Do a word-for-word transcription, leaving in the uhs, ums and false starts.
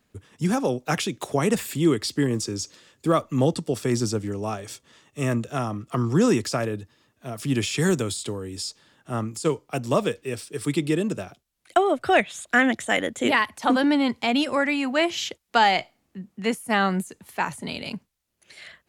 you have a, actually quite a few experiences throughout multiple phases of your life. And um, I'm really excited uh, for you to share those stories. Um, so I'd love it if if we could get into that. Oh, of course. I'm excited too. Yeah, tell them in any order you wish, but this sounds fascinating.